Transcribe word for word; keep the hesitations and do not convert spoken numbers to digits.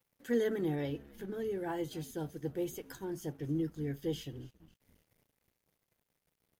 Preliminary, familiarize yourself with the basic concept of nuclear fission.